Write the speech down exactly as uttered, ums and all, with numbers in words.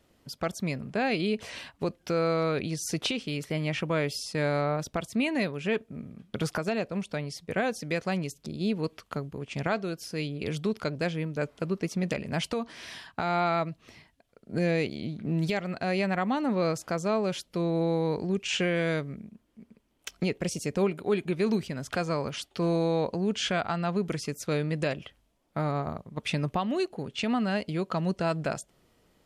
спортсменов, да, и вот э, из Чехии, если я не ошибаюсь, э, спортсмены уже рассказали о том, что они собираются, биатлонистки, и вот как бы очень радуются и ждут, когда же им дадут эти медали. На что э, э, Яна Романова сказала, что лучше... Нет, простите, это Ольга, Ольга Велухина сказала, что лучше она выбросит свою медаль э, вообще на помойку, чем она ее кому-то отдаст.